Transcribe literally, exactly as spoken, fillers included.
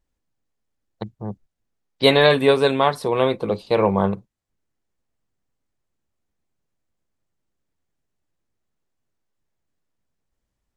Ujú. ¿Quién era el dios del mar según la mitología romana?